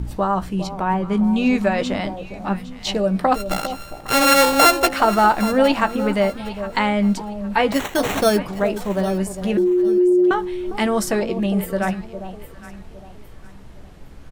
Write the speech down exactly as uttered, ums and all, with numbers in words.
It's while for you to buy the new version of Chill and Prosper. I love the cover, I'm really happy with it, and I just feel so grateful that I was given, and also it means that I